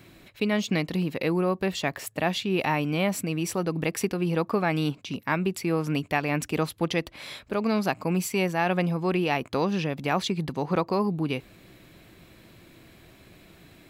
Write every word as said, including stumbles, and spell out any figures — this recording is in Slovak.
Finančné trhy v Európe však straší aj nejasný výsledok brexitových rokovaní či ambiciózny taliansky rozpočet. Prognóza komisie zároveň hovorí aj to, že v ďalších dvoch rokoch bude